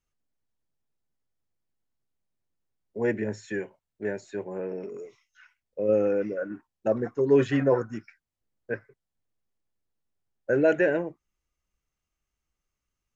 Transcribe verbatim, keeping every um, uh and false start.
Oui, bien sûr, bien sûr. euh, euh, la, la mythologie nordique. La,